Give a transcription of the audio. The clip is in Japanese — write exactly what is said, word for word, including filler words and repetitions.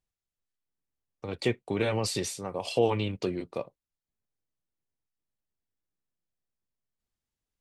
なんか結構羨ましいです。なんか放任というか。